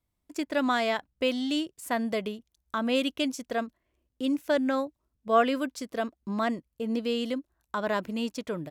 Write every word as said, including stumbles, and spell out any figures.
ചിത്രമായ Pelli, Sandadi, American ചിത്രം inferno, Bollywood ചിത്രം മൻ എന്നിവയിലും അവർ അഭിനയിച്ചിട്ടുണ്ട്.